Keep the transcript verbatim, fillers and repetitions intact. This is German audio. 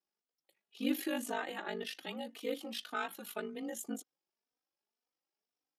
Hierfür sah er eine strenge Kirchenstrafe von mindestens